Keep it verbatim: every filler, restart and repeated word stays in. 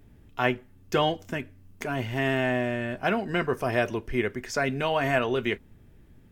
I don't think I had... I don't remember if I had Lupita, because I know I had Olivia.